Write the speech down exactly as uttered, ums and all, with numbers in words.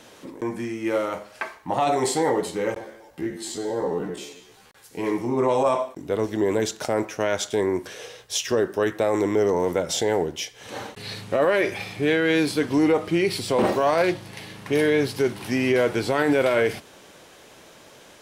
in the uh, mahogany sandwich there, big sandwich, and glue it all up. That'll give me a nice contrasting stripe right down the middle of that sandwich. All right, here is the glued up piece. It's all dried. Here is the, the uh, design that I